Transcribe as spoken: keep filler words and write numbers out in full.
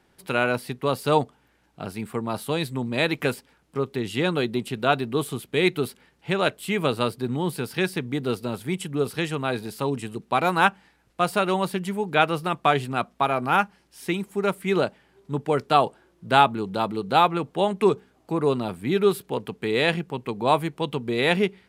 mostrar a situação. As informações numéricas protegendo a identidade dos suspeitos relativas às denúncias recebidas nas vinte e duas regionais de saúde do Paraná passarão a ser divulgadas na página Paraná Sem Fura-Fila, no portal w w w ponto coronavírus ponto p r ponto gov ponto b r